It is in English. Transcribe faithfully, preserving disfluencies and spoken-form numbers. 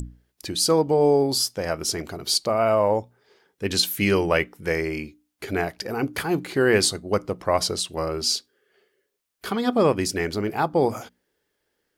two syllables. They have the same kind of style. They just feel like they connect. And I'm kind of curious like what the process was coming up with all these names. I mean, Apple,